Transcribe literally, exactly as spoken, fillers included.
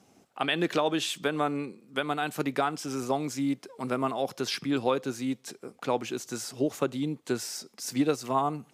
Am Ende glaube ich, wenn man, wenn man einfach die ganze Saison sieht und wenn man auch das Spiel heute sieht, glaube ich, ist es hochverdient, dass, dass wir das waren.